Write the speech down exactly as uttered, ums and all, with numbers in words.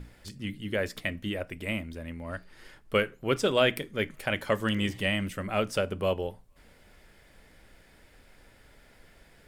you, you guys can't be at the games anymore. But what's it like, like kind of covering these games from outside the bubble?